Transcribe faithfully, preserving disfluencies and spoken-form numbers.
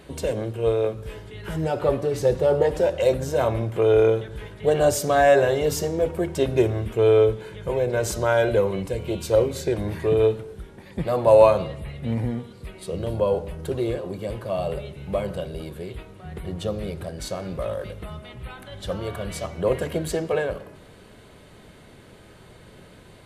Temple, and I come to set a better example. When I smile and you see me pretty dimple, and when I smile don't take it so simple. Number one. Mm-hmm. So number today we can call Barrington Levy the Jamaican Sunbird. Jamaican sun. Don't take him simple enough.